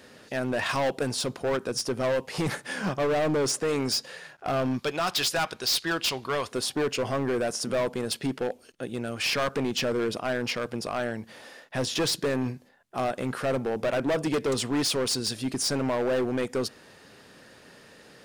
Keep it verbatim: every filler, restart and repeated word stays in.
and the help and support that's developing around those things. Um, but not just that, but the spiritual growth, the spiritual hunger that's developing as people, uh, you know, sharpen each other as iron sharpens iron, has just been uh, incredible. But I'd love to get those resources. If you could send them our way, we'll make those